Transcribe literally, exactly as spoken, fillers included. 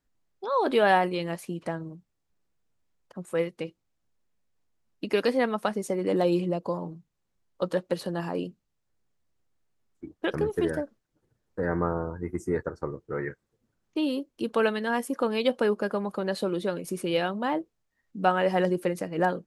No odio a alguien así tan, tan fuerte. Y creo que sería más fácil salir de la isla con otras personas ahí. Creo que También me sería, fuiste. sería más difícil estar solo, creo yo. Sí, y por lo menos así con ellos puedes buscar como que una solución. Y si se llevan mal, van a dejar las diferencias de lado.